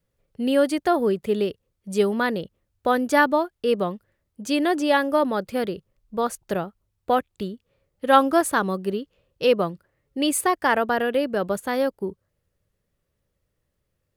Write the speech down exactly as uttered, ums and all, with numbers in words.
ନିୟୋଜିତ ହୋଇଥିଲେ, ଯେଉଁମାନେ ପଞ୍ଜାବ ଏବଂ ଜିନଜିଆଙ୍ଗ ମଧ୍ୟରେ ବସ୍ତ୍ର, ପଟି, ରଙ୍ଗ ସାମଗ୍ରୀ ଏବଂ ନିଶା କାରବାରରେ ବ୍ୟବସାୟକୁ